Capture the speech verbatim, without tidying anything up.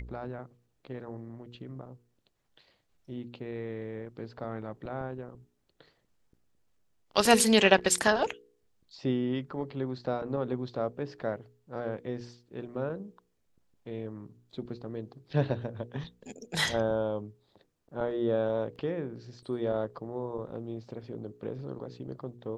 playa, que era un muy chimba y que pescaba en la playa. O sea, el señor era pescador. Sí, como que le gustaba, no, le gustaba pescar. Ah, es el man, em, supuestamente. Ah, había, ¿qué? Estudiaba como administración de empresas o algo así, me contó.